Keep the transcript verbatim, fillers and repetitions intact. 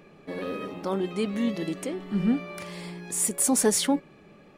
euh, dans le début de l'été, mm-hmm. cette sensation